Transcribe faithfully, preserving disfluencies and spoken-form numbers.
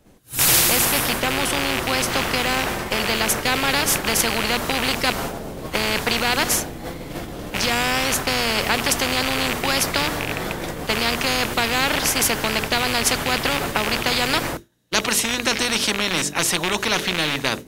es que quitamos un impuesto que era el de las cámaras de seguridad pública eh, privadas. Ya este, antes tenían un impuesto, tenían que pagar si se conectaban al C cuatro, ahorita ya no. La presidenta Tere Jiménez aseguró que la finalidad